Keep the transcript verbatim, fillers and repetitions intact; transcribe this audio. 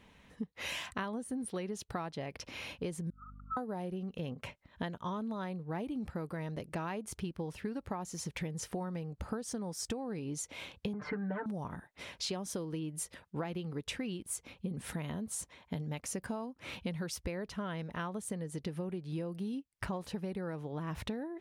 Allison's latest project is Writing Incorporated, an online writing program that guides people through the process of transforming personal stories into memoir. She also leads writing retreats in France and Mexico. In her spare time, Allison is a devoted yogi, cultivator of laughter,